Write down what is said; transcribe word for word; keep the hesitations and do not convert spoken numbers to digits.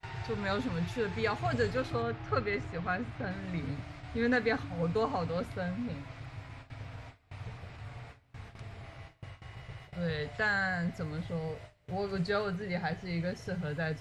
就没有什么去的必要，或者就说特别喜欢森林，因为那边好多好多森林。对，但怎么说，我我觉得我自己还是一个适合在